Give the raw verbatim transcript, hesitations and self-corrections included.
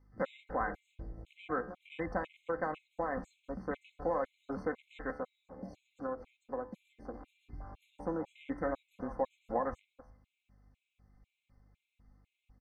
flying. Remember, anytime you work on flying, make sure you plug the circuit breaker so no electricity. So make sure you turn on before water.